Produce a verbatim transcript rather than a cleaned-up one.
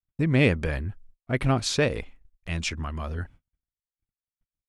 "They may have been. I cannot say," answered my mother.